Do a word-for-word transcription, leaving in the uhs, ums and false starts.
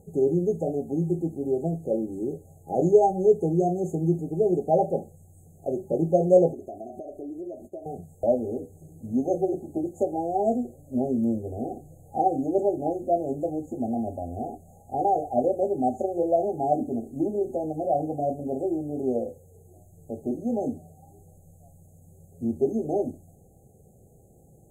தெரிந்து தன்னை புரிந்துக்கக்கூடியதான் கல்வி. அறியாமையே தெரியாமையே செஞ்சுட்டு இருக்கிறது ஒரு பழக்கம். அது படிப்பா இருந்தாலும் அப்படித்தான், மனப்பாட கல்விகள் அப்படித்தானே. அதாவது இவர்களுக்கு பிடிச்ச மாதிரி நோய் நீங்கணும். ஆனால் இவர்கள் நோய்க்கான எந்த முயற்சியும் பண்ண மாட்டாங்க. ஆனால் அதே மாதிரி மற்றவங்க எல்லாமே மாறிக்கணும். இவங்களுக்கு தகுந்த மாதிரி அவங்க மாறணுங்கிறது இவங்களுடைய பெரிய நோய். இது பெரிய நோய்.